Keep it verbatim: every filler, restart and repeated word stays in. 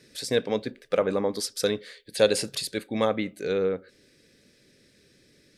přesně nepamatuji ty pravidla, mám to sepsaný, že třeba deset příspěvků má být uh,